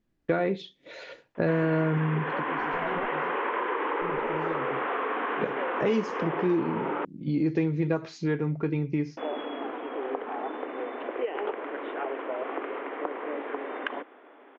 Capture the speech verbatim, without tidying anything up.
legais. Um, é isso, porque eu tenho vindo a perceber um bocadinho disso.